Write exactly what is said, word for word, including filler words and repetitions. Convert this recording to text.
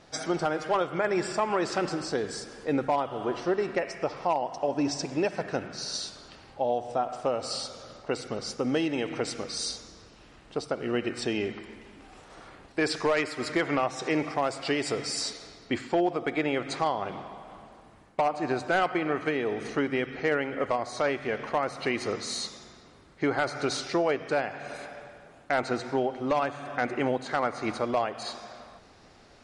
And it's one of many summary sentences in the Bible which really gets to the heart of the significance of that first Christmas, the meaning of Christmas. Just let me read it to you. This grace was given us in Christ Jesus before the beginning of time, but it has now been revealed through the appearing of our Saviour, Christ Jesus, who has destroyed death and has brought life and immortality to light.